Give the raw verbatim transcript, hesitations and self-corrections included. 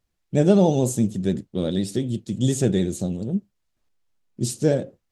Neden olmasın ki dedik böyle. İşte gittik, lisedeydi sanırım. İşte